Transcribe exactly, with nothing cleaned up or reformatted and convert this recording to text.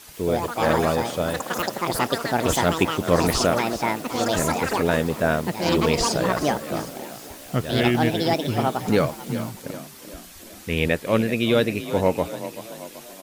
tuulettajalla jossain, jossain pikkutornissa, siellä keskellä ei mitään jumissa. Ja, ja, okay. ja, on jotenkin joitakin kohokohtia. Joo, joo, joo. Niin, että on jotenkin joitakin kohokohtia.